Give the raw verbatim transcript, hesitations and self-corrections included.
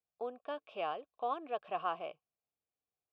उनका ख्याल कौन रख रहा है?